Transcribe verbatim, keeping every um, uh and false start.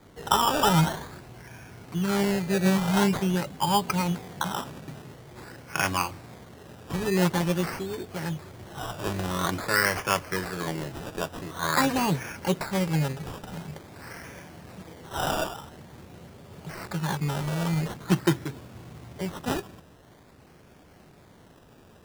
Oh, my little hunky, you're all grown up. Hi, Mom. I don't know if I ever see you again. Oh, no, I'm sorry I stopped visiting you. I got too hard. I know. I totally understand. Uh, I still have my room. Is that